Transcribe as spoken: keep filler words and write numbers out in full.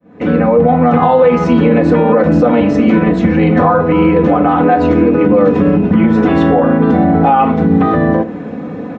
You know, it won't run all A C units, it will run some A C units, usually in your R V and whatnot, and that's usually what people are using these for. Um,